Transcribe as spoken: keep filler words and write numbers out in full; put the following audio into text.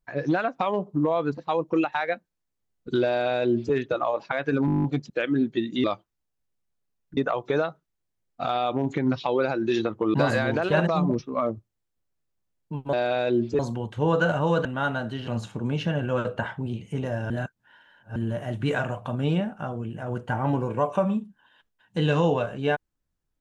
لا انا افهمه اللي هو بتحول كل حاجه للديجيتال، او الحاجات اللي ممكن تتعمل بالايد او كده، آه ممكن نحولها للديجيتال كله. ده يعني ده مظبوط اللي انا يعني فاهمه شو آه، الديجيتال. مظبوط. هو ده هو ده المعنى ديجيتال ترانسفورميشن، اللي هو التحويل الى ال- البيئة الرقمية او ال- او التعامل الرقمي، اللي هو يعني